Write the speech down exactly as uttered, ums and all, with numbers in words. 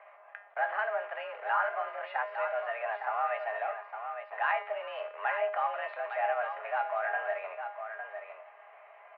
ప్రధానమంత్రి లాల్ బహదూర్ శాస్త్రితో జరిగిన సమావేశంలో గాయత్రిని మళ్ళీ కాంగ్రెస్ లో చేరవలసిందిగా కోరడం జరిగింది.